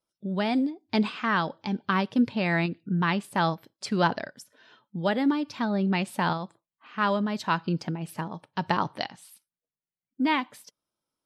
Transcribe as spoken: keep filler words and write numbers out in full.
When and how am I comparing myself to others? What am I telling myself? How am I talking to myself about this? Next,